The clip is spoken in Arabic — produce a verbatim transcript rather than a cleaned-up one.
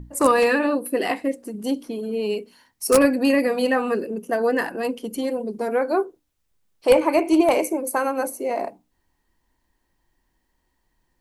صغيرة وفي الآخر تديكي صورة كبيرة جميلة م- متلونة ألوان كتير ومتدرجة. هي الحاجات دي ليها اسم بس أنا ناسية.